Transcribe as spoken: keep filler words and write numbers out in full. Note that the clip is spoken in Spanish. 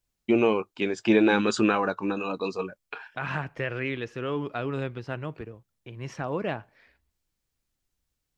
y uno quienes quieren nada más una hora con una nueva consola. Ah, terrible. Seguro algunos deben pensar, no, pero en esa hora.